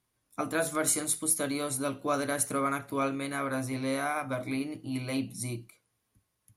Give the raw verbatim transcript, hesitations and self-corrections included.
Altres versions posteriors del quadre es troben actualment a Basilea, Berlín i Leipzig.